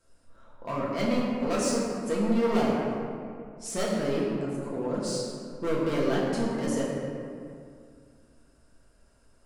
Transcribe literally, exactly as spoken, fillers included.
or any blessed thing you like. Sedley, of course, will be elected as a